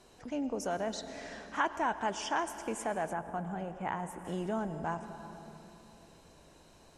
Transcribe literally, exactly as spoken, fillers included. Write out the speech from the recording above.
این گزارش حداقل شصت فیصد از افغان‌هایی که از ایران و